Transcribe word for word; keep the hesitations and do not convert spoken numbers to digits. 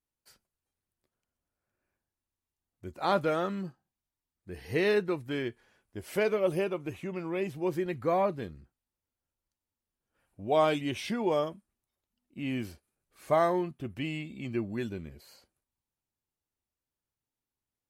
that Adam, the head of the, the federal head of the human race, was in a garden, while Yeshua is found to be in the wilderness.